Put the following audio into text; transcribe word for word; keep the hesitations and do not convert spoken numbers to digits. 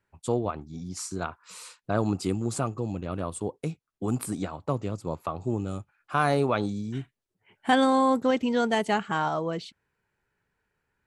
周婉仪医师啊，来我们节目上跟我们聊聊说，哎，蚊子咬到底要怎么防护呢？嗨，婉仪。Hello， 各位听众大家好，我是